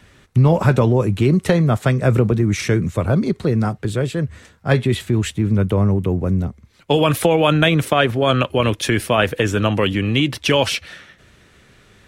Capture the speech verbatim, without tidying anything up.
not had a lot of game time, and I think everybody was shouting for him to play in that position. I just feel Stephen O'Donnell will win that. oh one four one nine five one one oh two five is the number you need. Josh,